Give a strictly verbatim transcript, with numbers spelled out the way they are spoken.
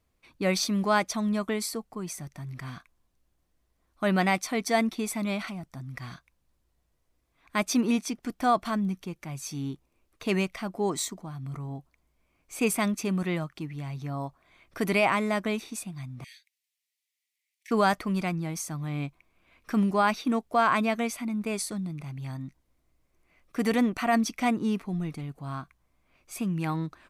열심과 정력을 쏟고 있었던가. 얼마나 철저한 계산을 하였던가. 아침 일찍부터 밤 늦게까지 계획하고 수고함으로 세상 재물을 얻기 위하여 그들의 안락을 희생한다. 그와 동일한 열성을 금과 흰옷과 안약을 사는 데 쏟는다면 그들은 바람직한 이 보물들과 생명